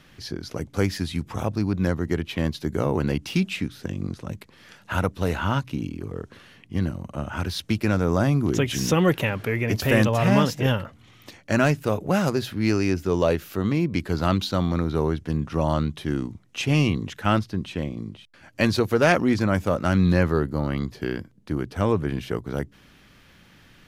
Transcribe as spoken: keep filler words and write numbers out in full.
places, like places you probably would never get a chance to go. And they teach you things like how to play hockey or, you know, uh, how to speak another language. It's like and summer camp. You're getting paid fantastic. a lot of money. Yeah. And I thought, wow, this really is the life for me, because I'm someone who's always been drawn to change, constant change. And so for that reason, I thought, I'm never going to do a television show, because I